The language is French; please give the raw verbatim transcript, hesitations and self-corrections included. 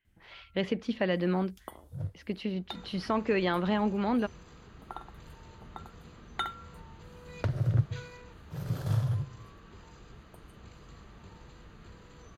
réceptifs à la demande? Est-ce que tu, tu, tu sens qu'il y a un vrai engouement de leur...